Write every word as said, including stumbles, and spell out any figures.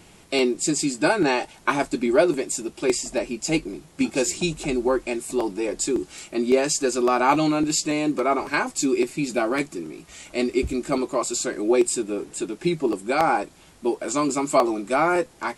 And since he's done that, I have to be relevant to the places that he take me, because he can work and flow there too. And yes, there's a lot I don't understand, but I don't have to if he's directing me. And it can come across a certain way to the to the people of God. But as long as I'm following God, I